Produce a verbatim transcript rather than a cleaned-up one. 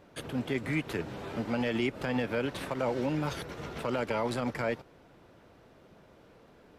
Und der Güte. Und man erlebt eine Welt voller Ohnmacht, voller Grausamkeit.